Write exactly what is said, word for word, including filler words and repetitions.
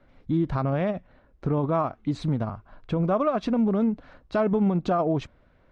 이 단어에 들어가 있습니다. 정답을 아시는 분은 짧은 문자 오십